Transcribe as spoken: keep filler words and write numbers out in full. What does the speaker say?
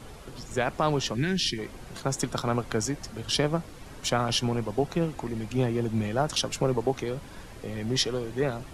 זה היה פעם ראשונה שנכנסתי לתחנה מרכזית באר שבע, בשעה שמונה בבוקר, כולי מגיע ילד מאילת, עכשיו שמונה בבוקר, מי שלא יודע,